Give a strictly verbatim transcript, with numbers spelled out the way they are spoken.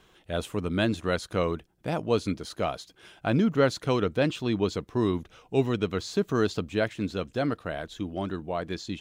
As for the men's dress code, that wasn't discussed. A new dress code eventually was approved over the vociferous objections of Democrats who wondered why this issue